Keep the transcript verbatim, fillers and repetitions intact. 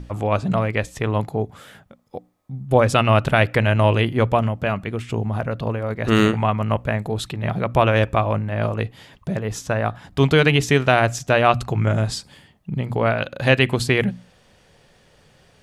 vuosina oikeasti silloin, kun voi sanoa, että Räikkönen oli jopa nopeampi kuin Schumacher, oli oikeasti mm. maailman nopein kuski, niin aika paljon epäonnea oli pelissä. Ja tuntui jotenkin siltä, että sitä jatkui myös niin kuin heti, kun siirryttiin